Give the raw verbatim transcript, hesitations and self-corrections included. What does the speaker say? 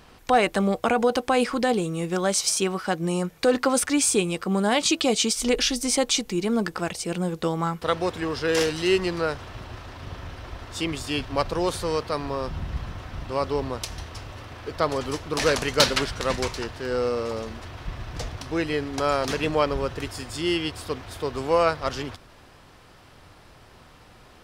Поэтому работа по их удалению велась все выходные. Только в воскресенье коммунальщики очистили шестьдесят четыре многоквартирных дома. Работали уже Ленина, семьдесят девять, Матросова, там два дома. Там другая бригада вышка работает. Были на Нариманова тридцать девять, сто два, Орджоникидзе.